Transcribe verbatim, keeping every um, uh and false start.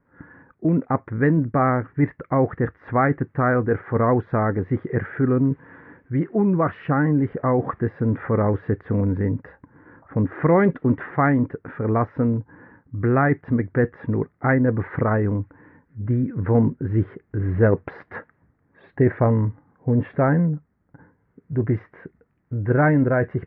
Unabwendbar wird auch der zweite Teil der Voraussage sich erfüllen, wie unwahrscheinlich auch dessen Voraussetzungen sind. Von Freund und Feind verlassen, bleibt Macbeth nur eine Befreiung, die von sich selbst. Stefan Hunstein, du bist dreiunddreißig